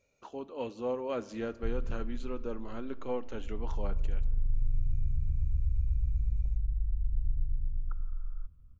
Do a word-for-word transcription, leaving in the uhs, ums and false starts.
خود آزار و اذیت و یا تبعیض را در محل کار تجربه خواهد کرد.